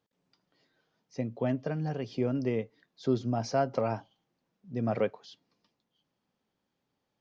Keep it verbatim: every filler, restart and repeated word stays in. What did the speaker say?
Se encuentra en la región de Souss Massa Drâa de Marruecos.